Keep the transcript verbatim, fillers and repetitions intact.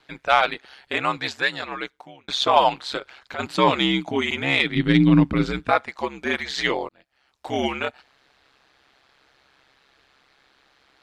e non disdegnano le cool songs, canzoni in cui i neri vengono presentati con derisione. Coon